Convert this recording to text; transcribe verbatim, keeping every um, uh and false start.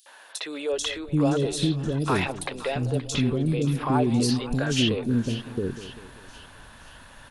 To your two brothers, I have condemned them to remain priests in that ship.